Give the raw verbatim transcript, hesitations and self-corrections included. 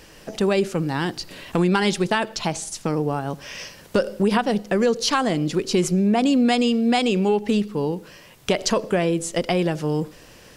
away from that, and we managed without tests for a while. But we have a, a real challenge, which is many, many, many more people get top grades at A level